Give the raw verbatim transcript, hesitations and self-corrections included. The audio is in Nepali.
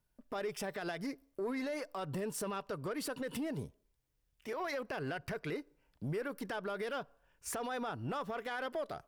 परीक्षाका लागि उहिल्यै अध्ययन समाप्त गरिसक्ने थिएँ नि। त्यो एउटा लट्ठकले मेरो किताब लगेर समयमा नफर्काएर पो त।